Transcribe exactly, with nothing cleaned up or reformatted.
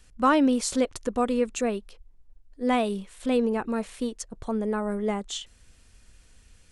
By me slipped the body of Drake, lay flaming at my feet upon the narrow ledge.